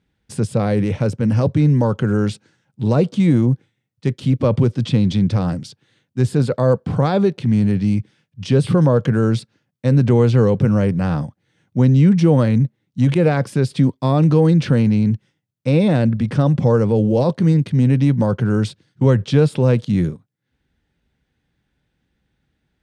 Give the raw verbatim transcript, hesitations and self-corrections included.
Society has been helping marketers like you to keep up with the changing times. This is our private community just for marketers, and the doors are open right now. When you join, you get access to ongoing training and become part of a welcoming community of marketers who are just like you.